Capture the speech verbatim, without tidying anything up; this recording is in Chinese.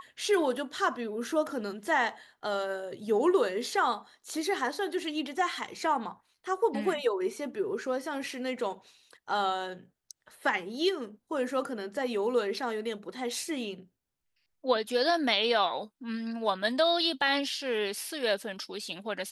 是，我就怕，比如说，可能在呃游轮上，其实还算就是一直在海上嘛，它会不会嗯。有一些，比如说像是那种呃反应，或者说可能在游轮上有点不太适应？我觉得没有，嗯，我们都一般是四月份出行或者